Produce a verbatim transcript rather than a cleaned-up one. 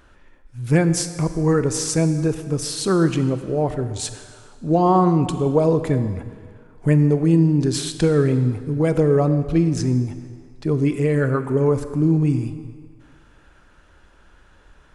Thence upward ascendeth the surging of waters, wan to the welkin, when the wind is stirring, the weather unpleasing, till the air groweth gloomy.